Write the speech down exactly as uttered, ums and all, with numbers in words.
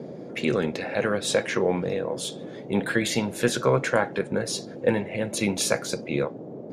appealing to heterosexual males, increasing physical attractiveness and enhancing sex appeal.